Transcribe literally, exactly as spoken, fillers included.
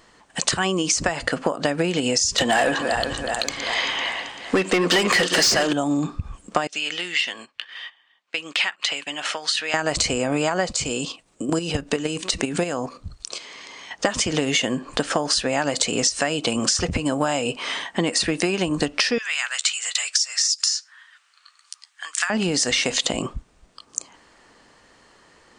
a tiny speck of what there really is to know. We've been blinkered for so long by the illusion, being captive in a false reality, a reality we have believed to be real. That illusion, the false reality, is fading, slipping away, and it's revealing the true reality that exists. And values are shifting.